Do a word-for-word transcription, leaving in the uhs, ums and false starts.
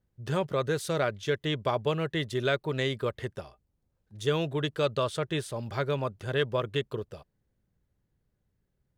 ମଧ୍ୟପ୍ରଦେଶ ରାଜ୍ୟଟି ବାବନଟି ଜିଲ୍ଲାକୁ ନେଇ ଗଠିତ, ଯେଉଁଗୁଡ଼ିକ ଦଶଟି ସଂଭାଗ ମଧ୍ୟରେ ବର୍ଗୀକୃତ ।